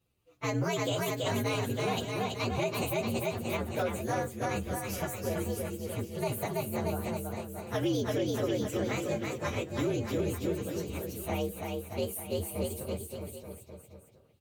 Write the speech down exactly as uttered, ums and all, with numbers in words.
And my guess is that and her test God's love life was trustworthy. I really, really, really, really, I hope you enjoy what you have to say, this, this, this, this.